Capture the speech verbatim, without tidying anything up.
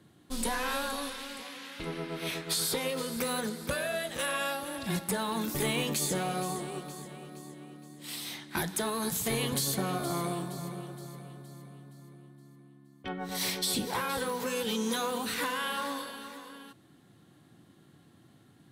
down. Say we're gonna burn out. I don't think so. I don't think so. See, I don't really know how.